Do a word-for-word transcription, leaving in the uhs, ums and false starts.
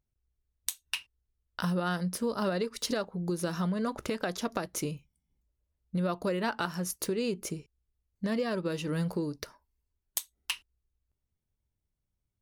Abantu abarikukira kuguza hamwe n'okuteeka chapati nibakorera aha situriiti nari aha rubaju rw'enguuto.